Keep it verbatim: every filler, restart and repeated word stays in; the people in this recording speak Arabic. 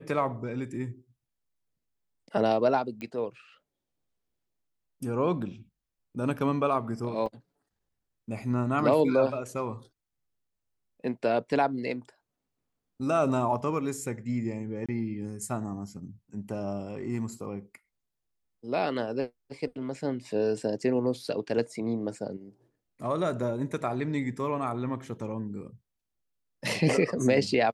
تلعب بآلة ايه؟ انا بلعب الجيتار. يا راجل، ده انا كمان بلعب جيتار. اه. ده احنا لا نعمل فرقة والله. بقى سوا. انت بتلعب من امتى؟ لا انا اعتبر لسه جديد، يعني بقالي سنة مثلا. انت ايه مستواك؟ لا انا داخل مثلا في سنتين ونص او ثلاث سنين مثلا. اه لا، ده انت تعلمني جيتار وانا اعلمك شطرنج بقى. ده كده خلصان. ماشي يا عم.